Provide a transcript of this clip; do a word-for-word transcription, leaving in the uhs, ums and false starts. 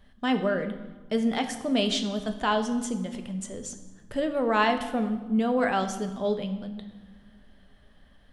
My word is an exclamation with a thousand significances. Could have arrived from nowhere else than Old England.